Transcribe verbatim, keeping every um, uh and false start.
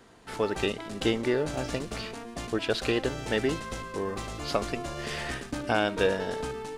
for the game, game Gear, I think, or just Gaiden maybe, or something. And uh,